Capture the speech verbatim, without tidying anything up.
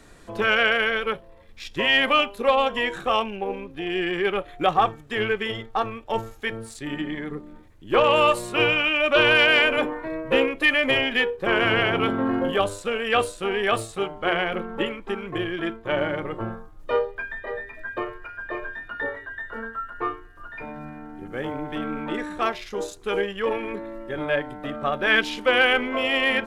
Der Stiefel trag ich am Mundier, lehavdil wie an Offizier. Jassel bär, dient in Militär. Jassel, jassel, jassel bär, dient in Militär. Wen bin ich a Schusterjung, geleggt die pa der Schwemmit.